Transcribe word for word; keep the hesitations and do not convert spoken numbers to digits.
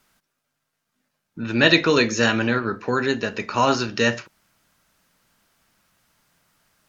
The medical examiner reported that the cause of death